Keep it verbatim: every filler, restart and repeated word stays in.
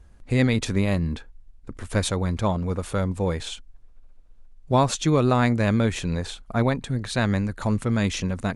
"Hear me to the end," the professor went on with a firm voice. "Whilst you were lying there motionless, I went to examine the conformation of that